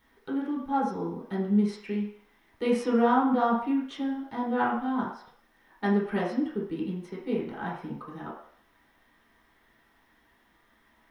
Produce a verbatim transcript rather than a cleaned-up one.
a little puzzle and mystery. They surround our future and our past, and the present would be insipid, I think, without